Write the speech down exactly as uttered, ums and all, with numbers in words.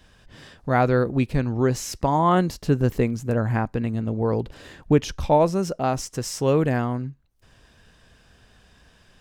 Rather, we can respond to the things that are happening in the world, which causes us to slow down,